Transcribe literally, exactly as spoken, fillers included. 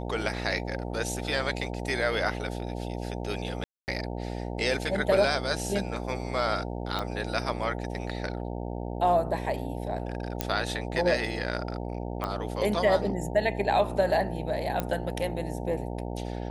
كل حاجة، بس في أماكن كتير أوي أحلى في في, في الدنيا منها يعني. هي الفكرة انت كلها رحت بس إن فين؟ هم عاملين لها ماركتينج حلو، اه ده حقيقي فعلا. فعشان كده هو هي معروفة. انت وطبعا بالنسبة لك الافضل انهي بقى، يعني افضل مكان بالنسبة لك؟